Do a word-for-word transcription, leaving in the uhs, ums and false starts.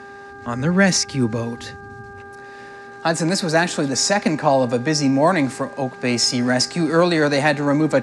on the rescue boat. Hudson, this was actually the second call of a busy morning for Oak Bay Sea Rescue. Earlier, they had to remove a